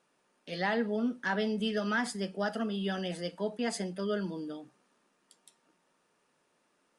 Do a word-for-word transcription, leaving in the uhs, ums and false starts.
El álbum ha vendido más de cuatro millones de copias en todo el mundo.